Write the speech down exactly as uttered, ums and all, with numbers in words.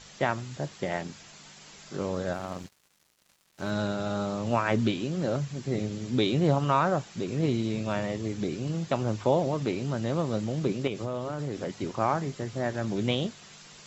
trăm tháp Chàm, rồi uh, uh, ngoài biển nữa thì biển thì không nói rồi, biển thì ngoài này thì biển trong thành phố không có biển, mà nếu mà mình muốn biển đẹp hơn á, thì phải chịu khó đi xe xe ra Mũi Né.